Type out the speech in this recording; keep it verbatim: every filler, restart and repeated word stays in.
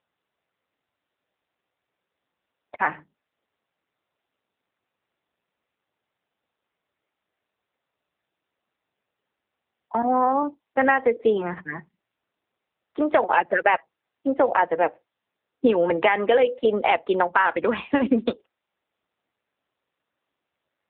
ค่ะอ๋อก็น่าจะจริงอะค่ะจิ้งจกอาจจะแบบจิ้งจกอาจจะแบบหิวเหมือนกันก็เลยกินแอบกินน้องปลาไปด้วยอะไรอย่างงี้